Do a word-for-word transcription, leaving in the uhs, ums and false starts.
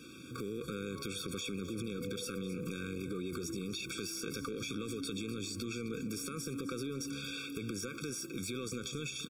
którzy są właściwie no, głównie odbiorcami jego, jego zdjęć, przez taką osiedlową codzienność z dużym dystansem, pokazując jakby zakres wieloznaczności